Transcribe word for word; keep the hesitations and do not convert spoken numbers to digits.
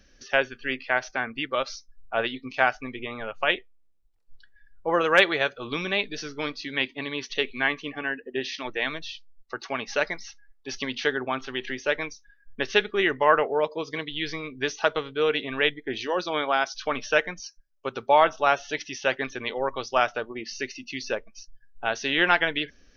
This has the three cast on debuffs uh, that you can cast in the beginning of the fight. Over to the right we have Illuminate. This is going to make enemies take nineteen hundred additional damage for twenty seconds. This can be triggered once every three seconds. Now typically your Bard or Oracle is going to be using this type of ability in raid because yours only lasts twenty seconds, but the Bards last sixty seconds and the Oracles last, I believe, sixty-two seconds. Uh, so you're not going to be